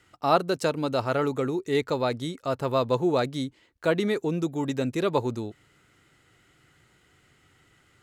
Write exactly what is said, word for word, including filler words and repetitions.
ಆರ್ದಚರ್ಮದ ಹರಳುಗಳು ಏಕವಾಗಿ ಅಥವಾ ಬಹುವಾಗಿ ಕಡಿಮೆ ಒಂದುಗೂಡಿದಂತಿರಬಹುದು.